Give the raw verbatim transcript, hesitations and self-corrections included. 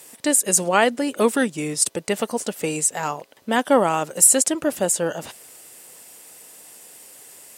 Practice is widely overused but difficult to phase out. Makarov, assistant professor of